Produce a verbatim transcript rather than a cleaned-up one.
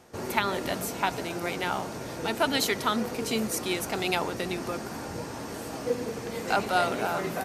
talent that's happening right now. My publisher, Tom Kaczynski, is coming out with a new book about um,